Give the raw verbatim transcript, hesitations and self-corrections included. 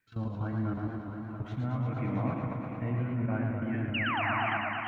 So, eine Aufnahme gemacht, eben weil wir